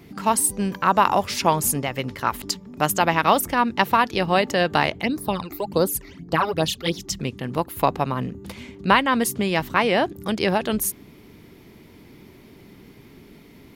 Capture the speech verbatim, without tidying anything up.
Kosten, aber auch Chancen der Windkraft. Was dabei herauskam, erfahrt ihr heute bei M V im Fokus. Darüber spricht Mecklenburg-Vorpommern. Mein Name ist Mirja Freie und ihr hört uns